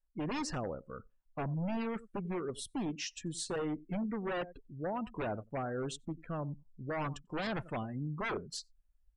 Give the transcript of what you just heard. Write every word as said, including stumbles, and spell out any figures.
It is, however, a mere figure of speech to say indirect want gratifiers become want gratifying goods.